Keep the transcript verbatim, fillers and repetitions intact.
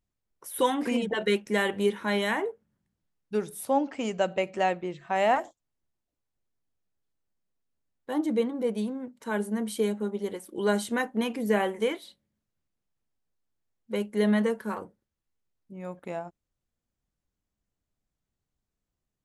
Son Kıyıda, kıyıda bekler bir hayal. dur, son kıyıda bekler bir hayal. Bence benim dediğim tarzına bir şey yapabiliriz. Ulaşmak ne güzeldir. Beklemede kal. Yok ya.